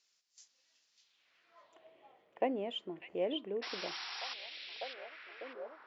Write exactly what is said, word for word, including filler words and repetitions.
конечно я люблю тебя